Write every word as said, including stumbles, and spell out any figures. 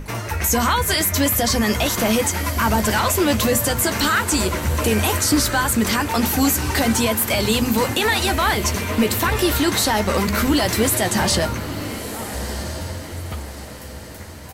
Zu Hause ist Twister schon ein echter Hit, aber draußen wird Twister zur Party. Den Actionspaß mit Hand und Fuß könnt ihr jetzt erleben, wo immer ihr wollt. Mit funky Flugscheibe und cooler Twister-Tasche.